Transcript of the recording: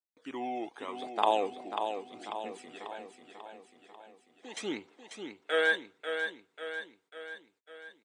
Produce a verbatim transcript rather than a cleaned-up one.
peruca, usa talco, talco, enfim, enfim, enfim, enfim, enfim, enfim.